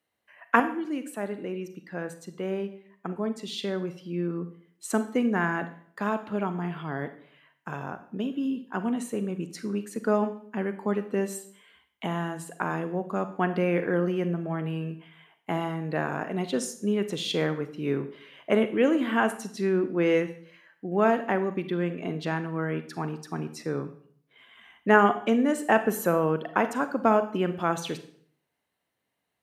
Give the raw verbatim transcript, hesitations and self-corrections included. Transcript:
I'm really excited, ladies, because today I'm going to share with you something that God put on my heart. Uh, maybe, I want to say maybe two weeks ago, I recorded this as I woke up one day early in the morning and, uh, and I just needed to share with you. And it really has to do with what I will be doing in January twenty twenty-two. Now, in this episode, I talk about the imposter